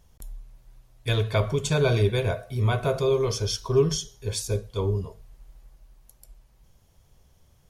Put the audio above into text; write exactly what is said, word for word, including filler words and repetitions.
El Capucha la libera y mata a todos los Skrulls excepto uno.